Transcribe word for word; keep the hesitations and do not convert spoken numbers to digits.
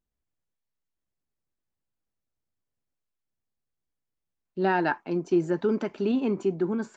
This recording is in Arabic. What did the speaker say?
لا لا، انت الزيتون تاكليه، انت الدهون